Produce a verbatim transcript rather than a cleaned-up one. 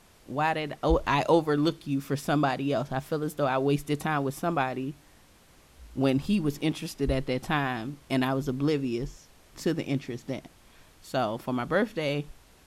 why did I overlook you for somebody else? I feel as though I wasted time with somebody when he was interested at that time and I was oblivious to the interest then. So for my birthday,